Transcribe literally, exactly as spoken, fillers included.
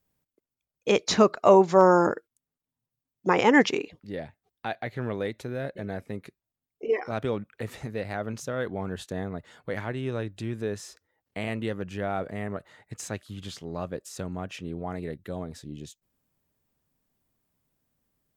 it took over my energy. Yeah, I, I can relate to that. And I think yeah. a lot of people, if they haven't started, will understand, like, wait, how do you like do this and you have a job? And it's like you just love it so much and you want to get it going. So you just